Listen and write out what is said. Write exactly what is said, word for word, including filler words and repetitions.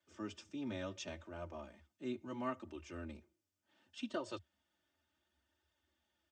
First female Czech rabbi, a remarkable journey. She tells us